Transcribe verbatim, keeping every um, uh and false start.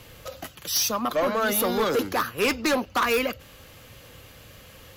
Chama a polícia, eu vou ter que arrebentar ele aqui.